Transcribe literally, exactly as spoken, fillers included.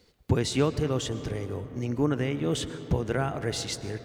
Pues yo te los entrego, ninguno de ellos podrá resistirte.